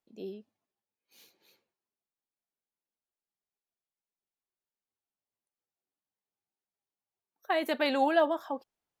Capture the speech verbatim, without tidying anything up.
ดีใครจะไปรู้ล่ะว่าเขา